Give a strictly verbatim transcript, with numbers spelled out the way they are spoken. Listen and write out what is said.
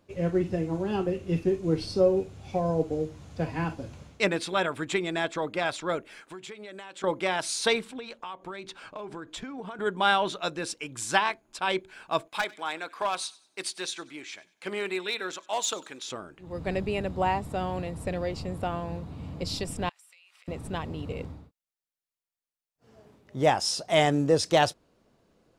everything around it if it were so horrible to happen. In its letter, Virginia Natural Gas wrote, Virginia Natural Gas safely operates over two hundred miles of this exact type of pipeline across its distribution. Community leaders also concerned. We're going to be in a blast zone, incineration zone. It's just not safe and it's not needed. Yes, and this gas